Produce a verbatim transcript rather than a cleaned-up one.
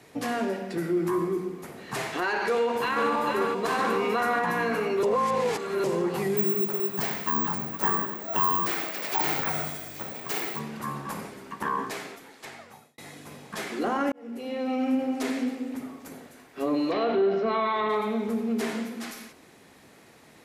I went through, I'd go out of my mind for you. Lying in her mother's arms,